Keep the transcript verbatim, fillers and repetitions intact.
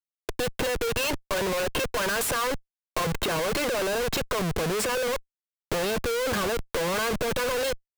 तितले बेगीन अनवळखीपणासावन अब्जावधी डॉलरांची कंपनी जालो हें पळोवन हांवें तोंडाक बोटां घालीं.